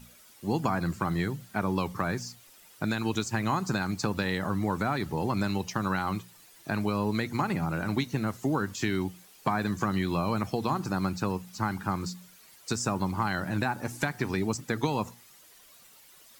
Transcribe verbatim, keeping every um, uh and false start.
We'll buy them from you at a low price, and then we'll just hang on to them till they are more valuable, and then we'll turn around and we'll make money on it. And we can afford to buy them from you low and hold on to them until time comes to sell them higher. And that effectively was their goal of